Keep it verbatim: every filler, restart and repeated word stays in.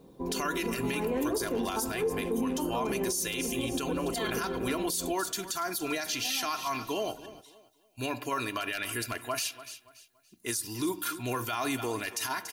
target and make, for example, last night, make Courtois make a save, and you don't know what's going to happen. We almost scored two times when we actually shot on goal. More importantly, Mariana, here's my question. Is Luke more valuable in attack